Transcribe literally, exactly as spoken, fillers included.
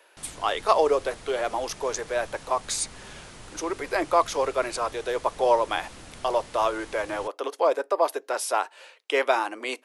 aika odotettuja, ja mä uskoisin vielä, että kaksi, suurin piirtein kaksi organisaatiota, jopa kolme, aloittaa Y T-neuvottelut valitettavasti tässä kevään mittaan.